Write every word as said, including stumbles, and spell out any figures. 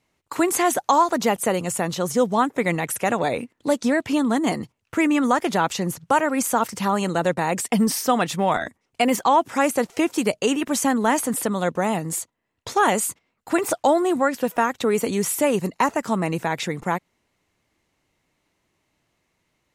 Quince has all the jet-setting essentials you'll want for your next getaway, like European linen, premium luggage options, buttery soft Italian leather bags, and so much more. And is all priced at fifty to eighty percent less than similar brands. Plus, Quince only works with factories that use safe and ethical manufacturing practices.